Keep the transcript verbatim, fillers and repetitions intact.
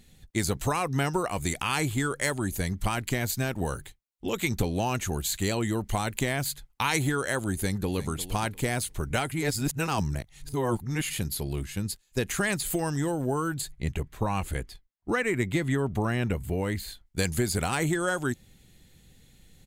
is a proud member of the I Hear Everything Podcast Network. Looking to launch or scale your podcast? I Hear Everything delivers podcast production solutions that transform your words into profit. Ready to give your brand a voice? Then visit I Hear Everything.